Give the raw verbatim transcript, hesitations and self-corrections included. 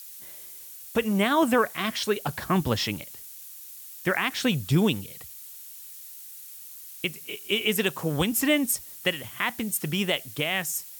But now they're actually accomplishing it. They're actually doing it. It, it. Is it a coincidence that it happens to be that gas